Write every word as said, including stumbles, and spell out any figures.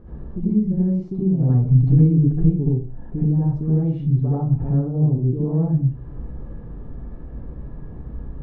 It is very stimulating to be with people whose aspirations run parallel with your own.